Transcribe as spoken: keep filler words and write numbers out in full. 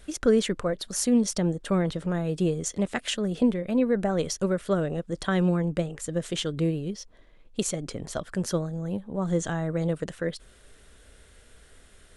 These police reports will soon stem the torrent of my ideas and effectually hinder any rebellious overflowing of the time-worn banks of official duties, he said to himself consolingly, while his eye ran over the first